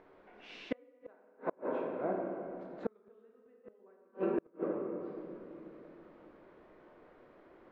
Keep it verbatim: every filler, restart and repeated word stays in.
shape that culture to look a little bit more like the kingdom of God.